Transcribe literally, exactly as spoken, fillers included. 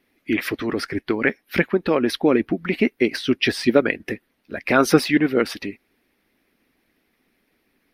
Il futuro scrittore frequentò le scuole pubbliche e, successivamente, la Kansas University.